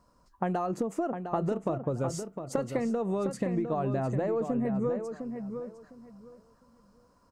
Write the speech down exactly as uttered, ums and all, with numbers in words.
and also for and also other, for purposes. other purposes. Such kind of works Such can be called as diversion hedge works.